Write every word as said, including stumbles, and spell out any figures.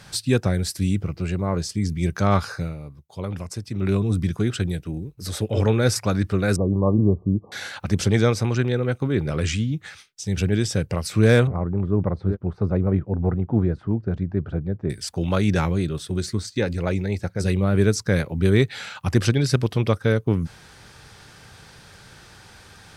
je tajemství, protože má ve svých sbírkách kolem dvacet milionů sbírkových předmětů. To jsou ohromné sklady plné zajímavých věcí. A ty předměty tam samozřejmě jenom jakoby neleží. S těmi předměty se pracuje. V Národním muzeu pracuje spousta zajímavých odborníků vědců, kteří ty předměty zkoumají, dávají do souvislosti a dělají na nich také zajímavé vědecké objevy. A ty předměty se potom také jako